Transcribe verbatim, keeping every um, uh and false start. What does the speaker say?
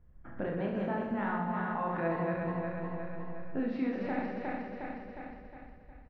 But it makes sense now. All good. So she was trying to